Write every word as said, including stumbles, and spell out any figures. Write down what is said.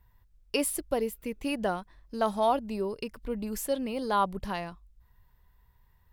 ਇਸ ਪਰਿਸਥਿਤੀ ਦਾ ਲਾਹੌਰ ਦਿਓ ਇਕ ਪ੍ਰੋਡੀਊਸਰ ਨੇ ਲਾਭ ਉਠਾਇਆ.